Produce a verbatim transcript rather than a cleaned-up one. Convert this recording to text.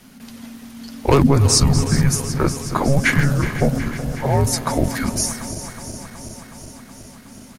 Owens is the co-chair of the Arts Caucus.